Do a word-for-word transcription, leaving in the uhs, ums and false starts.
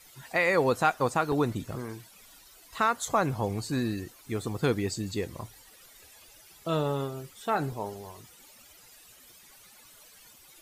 哎、欸、哎，我插我插个问题啊，嗯，他窜红是有什么特别事件吗？呃，窜红哦，